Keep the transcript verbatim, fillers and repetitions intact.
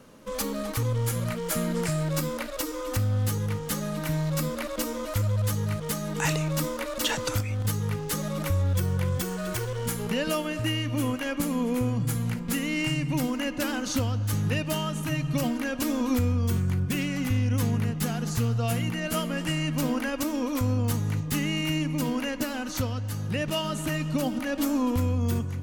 علی جداوی. دلم دیوونه بود، دیوونه تر شد، لباس کهنه بود، بیرونه تر شد. آی دلم دیوونه بود، دیوونه تر شد، لباس کهنه بود.